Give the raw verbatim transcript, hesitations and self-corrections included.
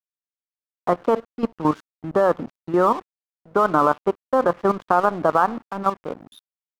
Aquest tipus d'edició dóna l'efecte de fer un salt endavant en el temps.